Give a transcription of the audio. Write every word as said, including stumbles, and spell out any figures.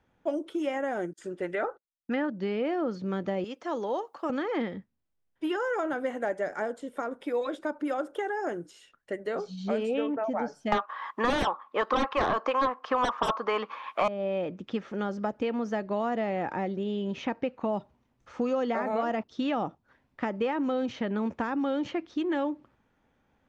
com o que era antes, entendeu? Meu Deus, mas daí tá louco, né? Piorou, na verdade. Aí eu te falo que hoje tá pior do que era antes, entendeu? Antes de eu usar Gente o do aço. céu. Não, eu tô aqui, eu tenho aqui uma foto dele, é, de que nós batemos agora ali em Chapecó. Fui olhar Aham. agora aqui, ó. Cadê a mancha? Não tá mancha aqui, não.